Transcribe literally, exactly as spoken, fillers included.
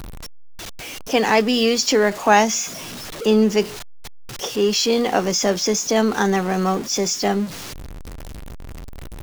Can I be used to request invocation of a subsystem on the remote system?